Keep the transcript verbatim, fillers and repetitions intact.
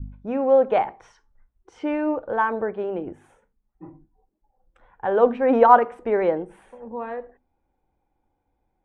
you will get two Lamborghinis, a luxury yacht experience. What?